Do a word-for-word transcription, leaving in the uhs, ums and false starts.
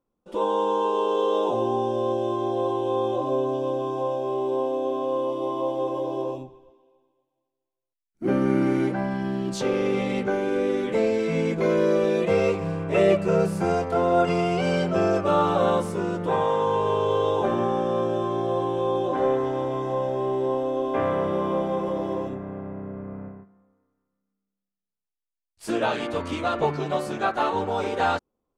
うんちぶりぶりエクストリームバースト辛い時は僕の姿を思い出し